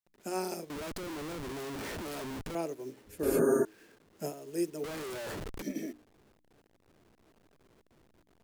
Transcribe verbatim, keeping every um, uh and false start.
Uh, I told him I love him, and I'm proud of him for uh, leading the way there.